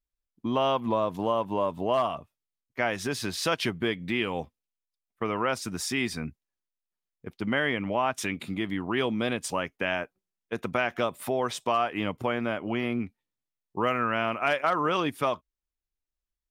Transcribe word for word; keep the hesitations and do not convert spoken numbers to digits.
Love, love, love, love, love. Guys, this is such a big deal for the rest of the season. If Demarion Watson can give you real minutes like that at the backup four spot, you know, playing that wing, running around, I, I really felt